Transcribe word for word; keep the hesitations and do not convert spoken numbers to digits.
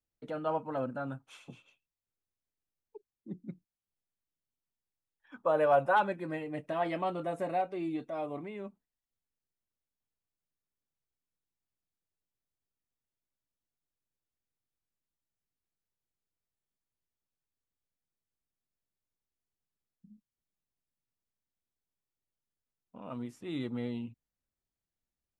echando agua por la ventana para levantarme, que me, me estaba llamando desde hace rato y yo estaba dormido. No, a mí sí, me,